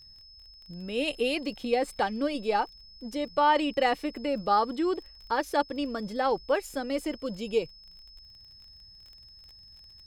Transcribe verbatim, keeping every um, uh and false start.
में एह् दिक्खियै सटन्न होई गेआ जे भारी ट्रैफिक दे बावजूद अस अपनी मंजला उप्पर समें सिर पुज्जी गे!